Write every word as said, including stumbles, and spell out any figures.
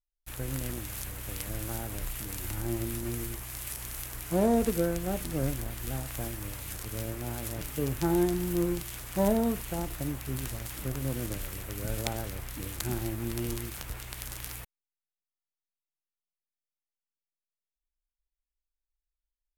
Bringing the light up behind me. Oh, the girl up, girl up, like I know. The girl light up behind me. Oh, stop and see that pretty little girl. The girl light up behind me.